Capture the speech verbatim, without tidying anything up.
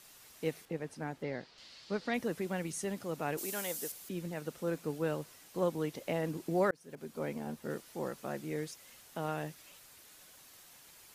if if it's not there. But frankly, if we want to be cynical about it, we don't have to even have the political will globally to end wars that have been going on for four or five years. Uh,